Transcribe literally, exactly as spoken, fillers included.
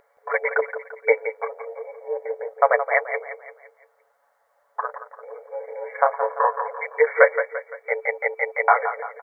different in, in, in, in our